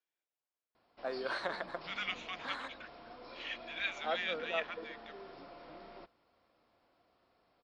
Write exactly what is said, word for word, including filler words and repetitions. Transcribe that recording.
ايوه. فضل فضل دي لازم هي اي حد يركب.